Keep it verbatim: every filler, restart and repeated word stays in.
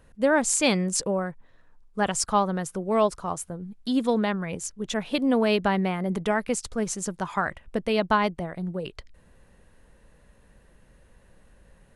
There are sins, or let us call them as the world calls them, evil memories, which are hidden away by man in the darkest places of the heart, but they abide there and wait.